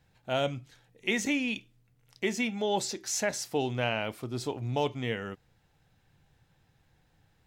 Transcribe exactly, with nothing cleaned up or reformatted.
Um, is he is he more successful now for the sort of modern era?